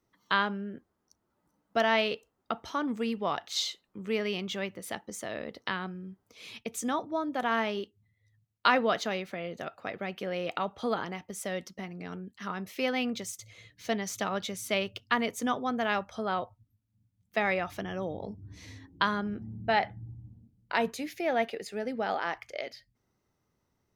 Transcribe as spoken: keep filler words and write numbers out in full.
Um, but I, upon rewatch, really enjoyed this episode. Um, it's not one that I I watch Are You Afraid of the Dark quite regularly. I'll pull out an episode depending on how I'm feeling, just for nostalgia's sake. And it's not one that I'll pull out very often at all. Um, but I do feel like it was really well acted.